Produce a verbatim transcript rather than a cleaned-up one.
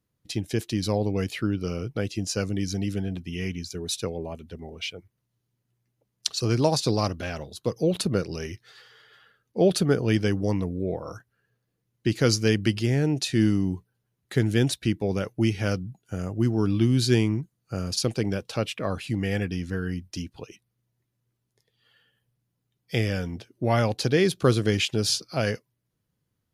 nineteen fifties all the way through the nineteen seventies and even into the eighties, there was still a lot of demolition. So they lost a lot of battles, but ultimately, ultimately they won the war because they began to convince people that we had, uh, we were losing uh, something that touched our humanity very deeply. And while today's preservationists, I